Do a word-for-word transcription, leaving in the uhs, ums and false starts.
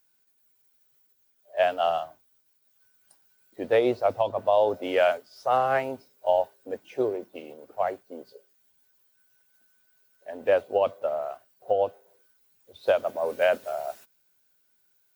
And uh, today I talk about the uh, signs of maturity in Christ Jesus. And that's what uh, Paul said about that uh,